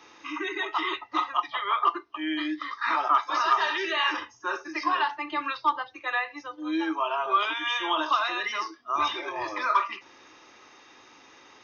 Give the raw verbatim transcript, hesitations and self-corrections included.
Tu vois. Salut là. C'est quoi la cinquième leçon de la psychanalyse? Oui, voilà, l'introduction à la psychanalyse.